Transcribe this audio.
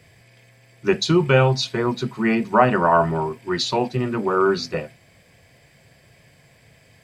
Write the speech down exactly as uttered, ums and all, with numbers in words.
The two belts failed to create rider armor, resulting in the wearer's death.